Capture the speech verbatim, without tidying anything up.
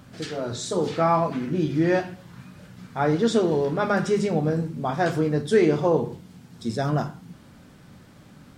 这个受膏与立约啊，也就是我慢慢接近我们马太福音的最后几章了。